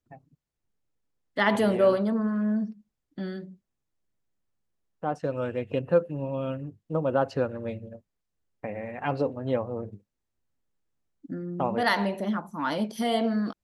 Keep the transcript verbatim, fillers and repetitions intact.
Ra trường rồi nhưng ừ. ra trường rồi cái kiến thức lúc mà ra trường thì mình phải áp dụng nó nhiều hơn. Ừ. Với lại mình phải học hỏi thêm